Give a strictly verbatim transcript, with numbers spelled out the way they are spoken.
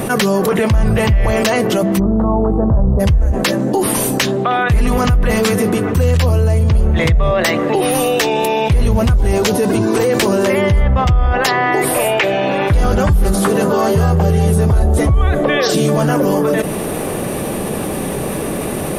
I roll with them and then when I drop, you know it's an anthem. Oof, girl, you wanna play with a big play ball like me? Play ball like me. Girl, you wanna play with a big play ball like me? Play ball like me. Girl, don't flex with the boy, your body is a matter. She wanna roll with it.